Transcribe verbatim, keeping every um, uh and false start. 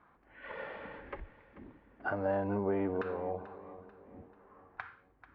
And then we will